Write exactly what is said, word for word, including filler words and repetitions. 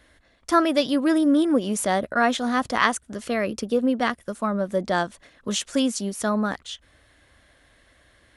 Tell me that you really mean what you said, or I shall have to ask the fairy to give me back the form of the dove, which pleased you so much."